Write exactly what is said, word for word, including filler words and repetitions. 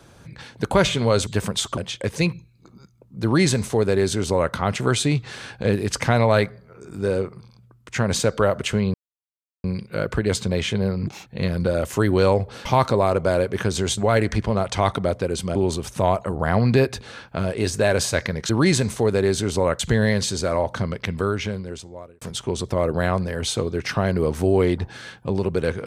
The question was different schools. I think the reason for that is there's a lot of controversy. It's kind of like the trying to separate between Uh, predestination and and uh, free will. Talk a lot about it because there's why do people not talk about that as much? Schools of thought around it. Uh, is that a second? Ex- the reason for that is there's a lot of experience. Does that all come at conversion? There's a lot of different schools of thought around there, so they're trying to avoid a little bit of